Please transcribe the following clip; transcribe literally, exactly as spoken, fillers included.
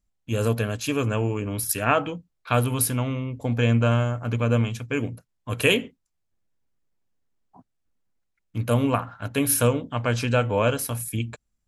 e as alternativas, né, o enunciado, caso você não compreenda adequadamente a pergunta, ok? Então, lá, atenção, a partir de agora só fica